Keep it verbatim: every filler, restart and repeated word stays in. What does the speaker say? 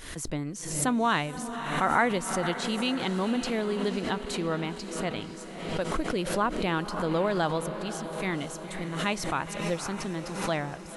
Husbands, some wives, are artists at achieving and momentarily living up to romantic settings, but quickly flop down to the lower levels of decent fairness between the high spots of their sentimental flare-ups.